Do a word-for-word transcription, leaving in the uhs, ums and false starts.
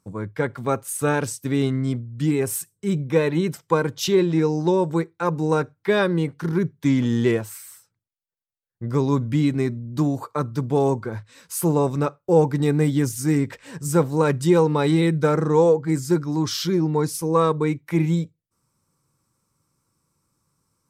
Вы как во царстве небес, и горит в парче лиловый облаками крытый лес. Глубинный дух от Бога, словно огненный язык, завладел моей дорогой, заглушил мой слабый крик.